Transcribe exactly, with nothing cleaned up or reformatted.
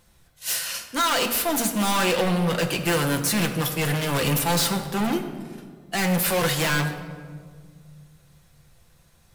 Nou, ik vond het mooi om, ik, ik wilde natuurlijk nog weer een nieuwe invalshoek doen. En vorig jaar